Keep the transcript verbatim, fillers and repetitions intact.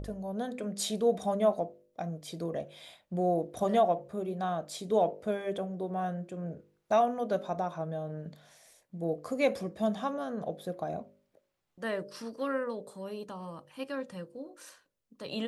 같은 거는 좀 지도 번역 어 아니 지도래. 뭐 번역 어플이나 지도 어플 정도만 좀 다운로드 받아가면 뭐 크게 불편함은 없을까요? 네, 구글로 거의 다 해결되고, 일단